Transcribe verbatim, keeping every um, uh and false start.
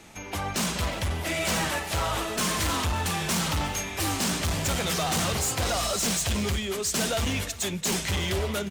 Talking about Stella sitzt in Rio, Stella liegt in Tokio.